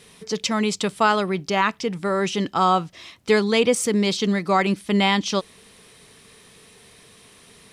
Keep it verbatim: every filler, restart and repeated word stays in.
attorneys to file a redacted version of their latest submission regarding financial